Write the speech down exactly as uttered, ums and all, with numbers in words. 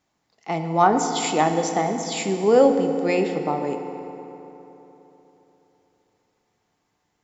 And once she understands, she will be brave about it.